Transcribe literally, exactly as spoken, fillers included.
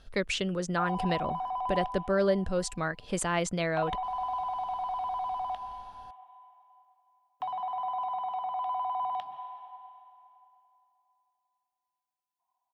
description was non-committal, but at the Berlin postmark, his eyes narrowed.